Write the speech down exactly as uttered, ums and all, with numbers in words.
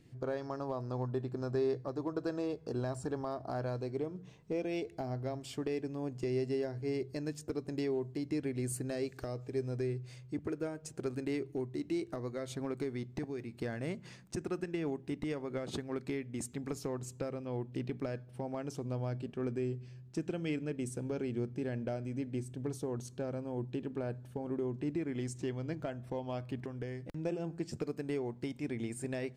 അഭിപ്രായമാണ് വന്നുകൊണ്ടിരിക്കുന്നത്. അതുകൊണ്ട് തന്നെ എല്ലാ സിനിമ ആരാധകരും ഏറെ ആകാംക്ഷയോടെയായിരുന്നു ജയ ജയ ഹേ എന്ന ചിത്രത്തിൻ്റെ ഒ ടി ടി റിലീസിനായി കാത്തിരുന്നത്. ഇപ്പോഴത്തെ ചിത്രത്തിൻ്റെ ഒ ടി ടി അവകാശങ്ങളൊക്കെ വിറ്റുപോയിരിക്കുകയാണ്. ചിത്രത്തിൻ്റെ O T T അവകാശങ്ങളൊക്കെ Disney plus Hotstar എന്ന ഒ ടി ടി പ്ലാറ്റ്ഫോമാണ് സ്വന്തമാക്കിയിട്ടുള്ളത്. ചിത്രം വരുന്ന ഡിസംബർ ഇരുപത്തി രണ്ടാം തീയതി ഡിസ്നി പ്ലസ് ഹോട്ട്സ്റ്റാർ എന്ന O T T പ്ലാറ്റ്ഫോമിലൂടെ O T T release ചെയ്യുമെന്ന് കൺഫേം ആക്കിയിട്ടുണ്ട്. എന്തായാലും നമുക്ക് ചിത്രത്തിൻ്റെ ഒ ടി ടി റിലീസിനായി